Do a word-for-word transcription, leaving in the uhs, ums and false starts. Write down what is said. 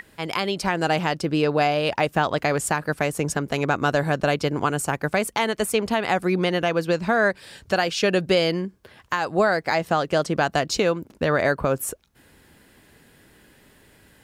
And anytime that I had to be away, I felt like I was sacrificing something about motherhood that I didn't want to sacrifice. And at the same time, every minute I was with her that I should have been at work, I felt guilty about that too. There were air quotes